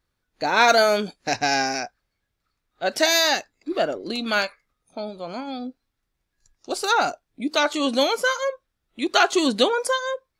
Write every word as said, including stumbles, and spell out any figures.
Got him. Haha. Attack. You better leave my clones alone. What's up? You thought you was doing something? You thought you was doing something?